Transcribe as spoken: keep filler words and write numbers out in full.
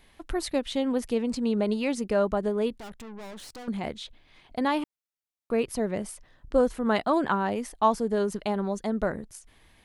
A prescription was given to me many years ago by the late Doctor Walsh Stonehenge, and I had great service, both for my own eyes, also those of animals and birds.